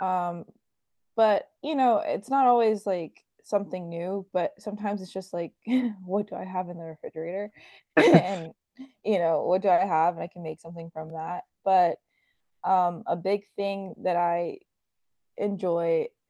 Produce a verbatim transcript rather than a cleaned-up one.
Um, but you know, it's not always like something new, but sometimes it's just like, what do I have in the refrigerator? And you know, what do I have? And I can make something from that. But um, a big thing that I enjoy